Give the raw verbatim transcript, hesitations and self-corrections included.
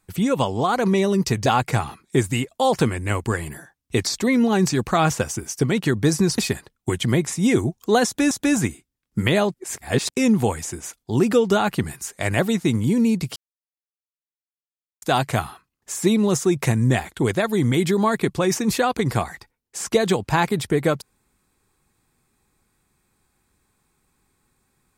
If you have a lot of mailing to .com is the ultimate no-brainer. It streamlines your processes to make your business efficient, which makes you less biz busy. Mail, invoices, legal documents, and everything you need to keep .com. Seamlessly connect with every major marketplace and shopping cart. Schedule package pickups.